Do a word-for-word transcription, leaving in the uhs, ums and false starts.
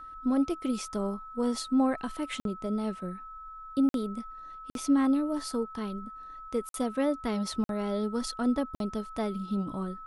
Monte Cristo was more affectionate than ever. Indeed, his manner was so kind that several times Morrel was on the point of telling him all.